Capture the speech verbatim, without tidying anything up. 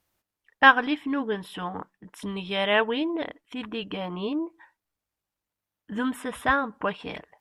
aɣlif n ugensu d tnegrawin tidiganin d umsasa n wakal